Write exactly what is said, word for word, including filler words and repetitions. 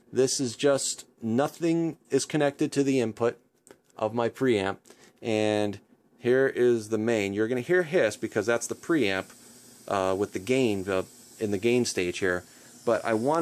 This is just, nothing is connected to the input of my preamp. And here is the main. You're going to hear hiss because that's the preamp uh, with the gain uh, in the gain stage here. But I want